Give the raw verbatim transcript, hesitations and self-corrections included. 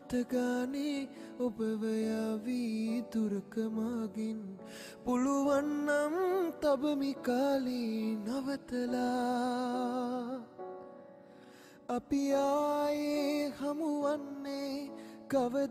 තගානේ ඔබව යාවී දුරක මාගින් පුළුවන් නම් තබමි කාලේ නවතලා අපි ආයේ හමුවන්නේ කවද